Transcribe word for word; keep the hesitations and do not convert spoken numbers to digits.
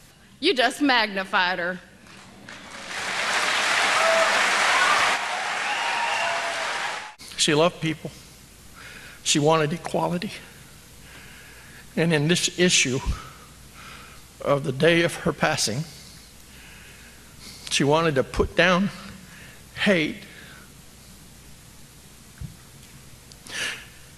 You just magnified her. She loved people. She wanted equality. And in this issue of the day of her passing, she wanted to put down hate.